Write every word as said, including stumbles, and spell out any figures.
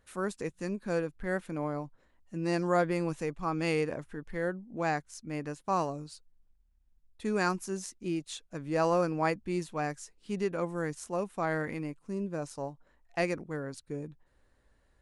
first a thin coat of paraffin oil, and then rubbing with a pomade of prepared wax made as follows. Two ounces each of yellow and white beeswax heated over a slow fire in a clean vessel, agate ware is good.